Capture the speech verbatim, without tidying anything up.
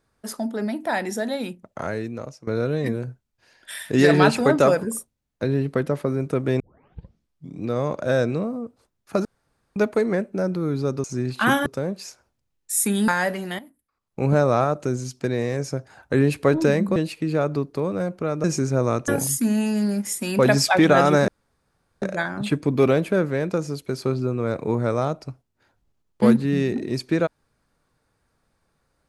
As complementares, olha aí. Aí, nossa, melhor ainda. E a Já gente matam pode estar, horas. a gente pode estar fazendo também, não, é, não, fazer um depoimento, né, dos adolescentes Ah, importantes, sim, parem, né? um relato, as experiências. A gente pode até Uhum. encontrar gente que já adotou, né, para dar esses relatos. Ah, Né? sim, sim, Pode para ajudar a inspirar, né? divulgar. Tipo, durante o evento, essas pessoas dando o relato, pode Uhum. inspirar